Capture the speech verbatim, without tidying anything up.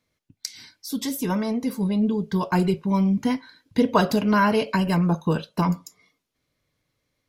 Successivamente fu venduto ai De Ponte per poi tornare ai Gambacorta.